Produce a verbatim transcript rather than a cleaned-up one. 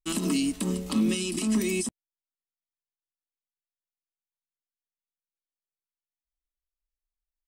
I may be crazy.